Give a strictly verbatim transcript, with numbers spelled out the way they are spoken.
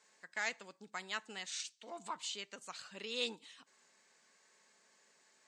какая-то вот непонятная, что вообще это за хрень.